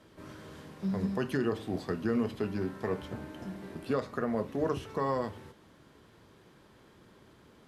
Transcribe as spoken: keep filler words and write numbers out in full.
Угу. Потеря слуха девяносто девять процентов. Я с Краматорска.